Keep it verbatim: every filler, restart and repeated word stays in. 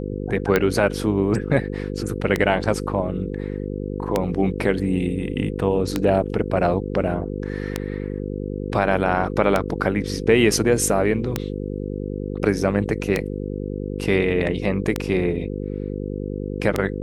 de poder usar sus, sus super granjas con, con búnkers y, y todo eso ya preparado para, para la, para el apocalipsis. Ve, y eso ya estaba viendo precisamente que, que hay gente que, que, re-